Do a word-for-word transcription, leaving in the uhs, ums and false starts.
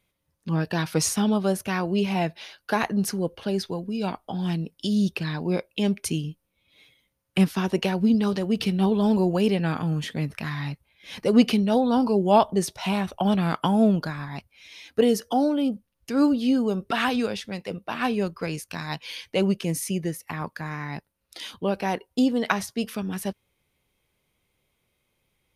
Lord God, for some of us, God, we have gotten to a place where we are on E, God. We're empty. And Father God, we know that we can no longer wait in our own strength, God. That we can no longer walk this path on our own, God. But it's only through you and by your strength and by your grace, God, that we can see this out, God. Lord God, even I speak for myself.